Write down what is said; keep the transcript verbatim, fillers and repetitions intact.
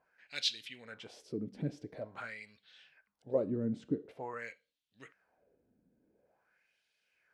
Actually, if you want to just sort of test a campaign, write your own script for it,